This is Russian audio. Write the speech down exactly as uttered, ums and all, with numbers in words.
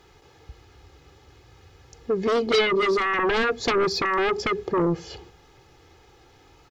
Видео дозволяется восемнадцать плюс.